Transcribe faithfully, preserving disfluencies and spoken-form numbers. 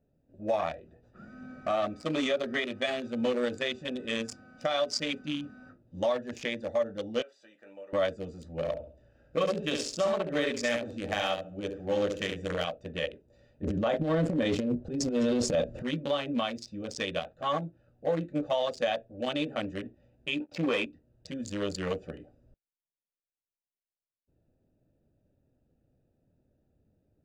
wide. Um, some of the other great advantages of motorization is child safety. Larger shades are harder to lift, so you can motorize those as well. Those are just some of the great examples you have with roller shades that are out today. If you'd like more information, please visit us at three blind mice U S A dot com, or you can call us at one eight hundred, eight two eight, two zero zero three.